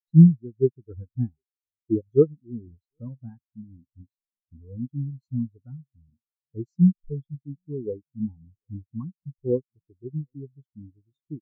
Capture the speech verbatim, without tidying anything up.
soon as the visitor had passed, the observant warriors fell back from the entrance, and arranging themselves about him, they seemed patiently to await the moment when it might comport with the dignity of the stranger to speak.